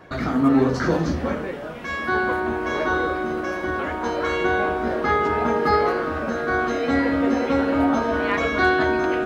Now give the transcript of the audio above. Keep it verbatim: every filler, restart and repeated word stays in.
I can't remember what it's called.